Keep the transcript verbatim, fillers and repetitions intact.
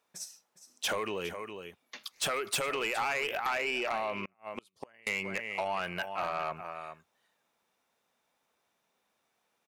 Totally, totally, to- totally. I I um was playing on um